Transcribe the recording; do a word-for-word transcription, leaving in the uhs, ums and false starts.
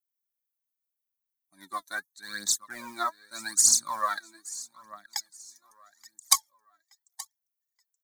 When you got that uh, spring up, then it's all right. All right.